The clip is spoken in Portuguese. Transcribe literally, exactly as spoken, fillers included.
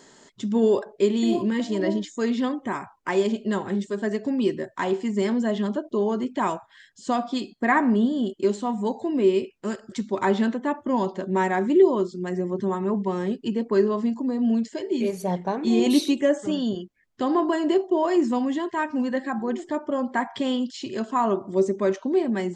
Tipo, ele, imagina, a gente foi jantar. Aí a gente, não, a gente foi fazer comida. Aí fizemos a janta toda e tal. Só que, pra mim, eu só vou comer. an- Tipo, a janta tá pronta, maravilhoso, mas eu vou tomar meu banho e depois eu vou vir comer muito feliz. E ele Exatamente. fica assim: toma banho depois, vamos jantar. A comida acabou de ficar pronta, tá quente. Eu falo, você pode comer, mas